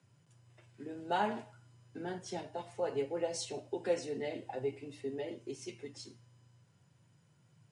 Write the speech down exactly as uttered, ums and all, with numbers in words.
Le mâle maintient parfois des relations occasionnelles avec une femelle et ses petits.